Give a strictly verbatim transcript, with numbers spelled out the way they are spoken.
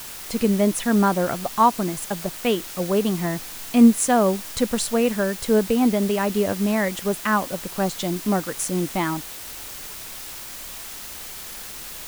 to convince her mother of the awfulness of the fate awaiting her, and so to persuade her to abandon the idea of marriage was out of the question, Margaret soon found.